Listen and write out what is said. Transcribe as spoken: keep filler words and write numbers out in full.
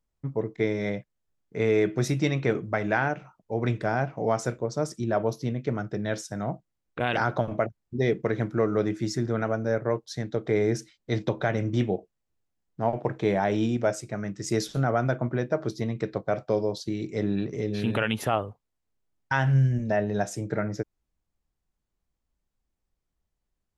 porque eh, pues sí tienen que bailar o brincar o hacer cosas y la voz tiene que mantenerse, ¿no? Claro. A comparación de, por ejemplo, lo difícil de una banda de rock, siento que es el tocar en vivo, ¿no? Porque ahí básicamente, si es una banda completa, pues tienen que tocar todos y el, el... Sincronizado. Ándale, la sincronización.